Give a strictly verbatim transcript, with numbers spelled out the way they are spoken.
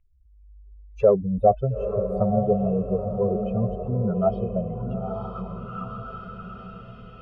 Chciałbym zacząć od samego mojego wyboru książki na nasze zajęcia.